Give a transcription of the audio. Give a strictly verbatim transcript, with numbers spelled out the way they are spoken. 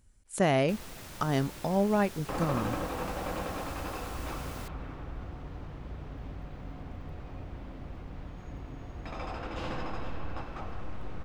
Say, I am all right with God.